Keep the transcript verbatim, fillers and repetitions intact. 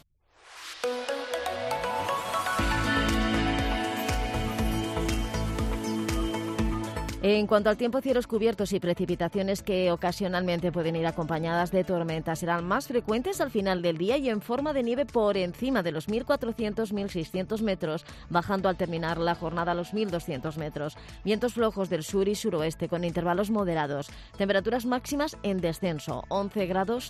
En cuanto al tiempo, cielos cubiertos y precipitaciones que ocasionalmente pueden ir acompañadas de tormentas serán más frecuentes al final del día y en forma de nieve por encima de los mil cuatrocientos a mil seiscientos metros, bajando al terminar la jornada a los mil doscientos metros. Vientos flojos del sur y suroeste con intervalos moderados. Temperaturas máximas en descenso, once grados